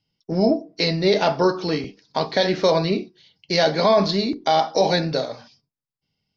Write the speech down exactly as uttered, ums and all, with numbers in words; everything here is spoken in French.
Wu est né à Berkeley, en Californie et a grandi à Orinda.